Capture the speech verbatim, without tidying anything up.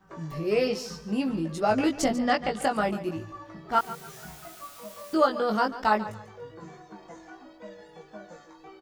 ಭೇಷ್! ನೀವ್ ನಿಜ್ವಾಗ್ಲೂ ಚೆನ್ನಾಗ್ ಕೆಲ್ಸ ಮಾಡಿದೀರಿ. ಕಾದು ಅನ್ನೋ ಹಾಗ್ ಕಾಣ್